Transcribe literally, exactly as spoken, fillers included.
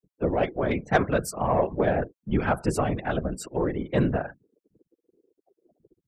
the right way. Templates are where you have design elements already in there.